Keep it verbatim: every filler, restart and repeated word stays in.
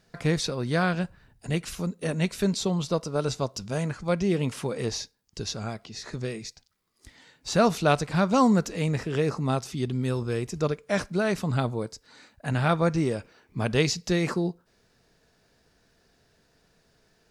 heeft ze al jaren en ik, vond, en ik vind soms dat er wel eens wat te weinig waardering voor is, tussen haakjes, geweest. Zelf laat ik haar wel met enige regelmaat via de mail weten dat ik echt blij van haar word en haar waardeer, maar deze tegel